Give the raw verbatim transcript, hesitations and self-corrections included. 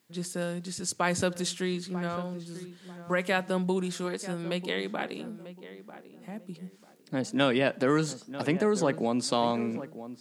just to just to spice up the streets, you know, just break out them booty shorts and make everybody make everybody happy. Nice. No, yeah, there was. I think there was like one song